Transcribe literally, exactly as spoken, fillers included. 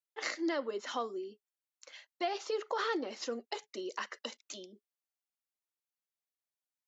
Merch newydd holi. Beth yw'r gwahaniaeth rhwng ydi ac ydi?